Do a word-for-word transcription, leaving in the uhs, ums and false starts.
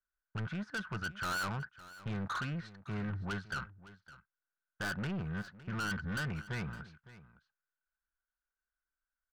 When Jesus was a child, he increased in wisdom. That means he learned many things.